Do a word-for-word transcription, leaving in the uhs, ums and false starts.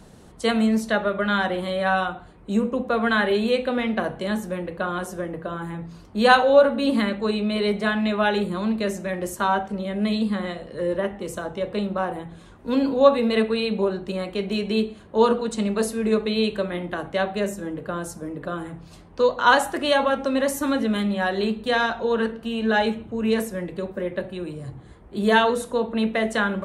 चाहे हम इंस्टा पे बना रहे हैं या यूट्यूब पे बना रहे हैं, ये कमेंट आते हैं हस्बैंड कहाँ हस्बैंड कहाँ है, या और भी हैं कोई मेरे जानने वाली हैं उनके हस्बैंड साथ नहीं है नहीं है रहते साथ या कई बार हैं, उन वो भी मेरे को यही बोलती हैं कि दीदी और कुछ नहीं बस वीडियो पे यही कमेंट आते हैं आपके हस्बैंड कहाँ हस्बैंड कहाँ है। तो आज तक यह बात तो मेरे समझ में नहीं आ रही, क्या औरत की लाइफ पूरी हस्बैंड के ऊपर टकी हुई है या उसको अपनी पहचान